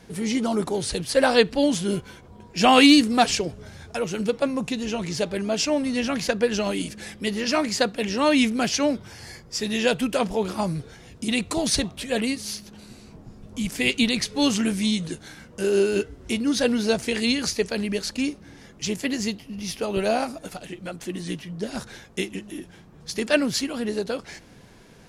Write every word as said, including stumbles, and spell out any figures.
Réfugié dans le concept, c'est la réponse de Jean-Yves Machon. Alors je ne veux pas me moquer des gens qui s'appellent Machon, ni des gens qui s'appellent Jean-Yves. Mais des gens qui s'appellent Jean-Yves Machon, c'est déjà tout un programme. Il est conceptualiste, il, fait, il expose le vide. Euh, et nous, ça nous a fait rire, Stéphane Liberski. J'ai fait des études d'histoire de l'art, enfin j'ai même fait des études d'art, et, et Stéphane aussi, le réalisateur.